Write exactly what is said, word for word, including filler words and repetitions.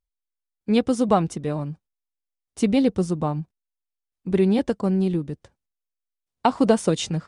Не по зубам тебе он. Тебе ли по зубам? Брюнеток он не любит. А худосочных?